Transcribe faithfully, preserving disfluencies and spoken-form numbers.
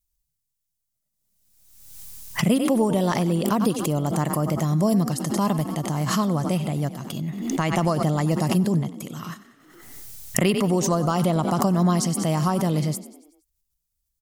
Riippuvuudella eli addiktiolla tarkoitetaan voimakasta tarvetta tai halua tehdä jotakin, tai tavoitella jotakin tunnetilaa. Riippuvuus voi vaihdella pakonomaisesta ja haitallisesta